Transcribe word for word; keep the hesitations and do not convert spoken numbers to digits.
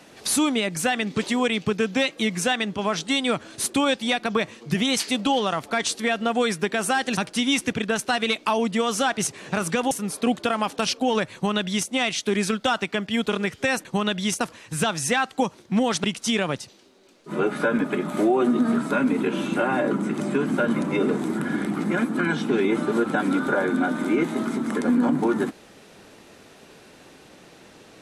В сумме экзамен по теории ПДД и экзамен по вождению стоят якобы двести долларов. В качестве одного из доказательств активисты предоставили аудиозапись разговора с инструктором автошколы. Он объясняет, что результаты компьютерных тестов он объяснит, за взятку можно корректировать. Вы сами приходите, сами решаете, все сами делаете. Единственное, что если вы там неправильно ответите, все равно будет...